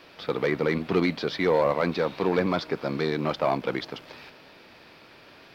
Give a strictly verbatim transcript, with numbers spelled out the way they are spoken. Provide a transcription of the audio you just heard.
servei de la improvisació, arranjar problemes que també no estaven previstos.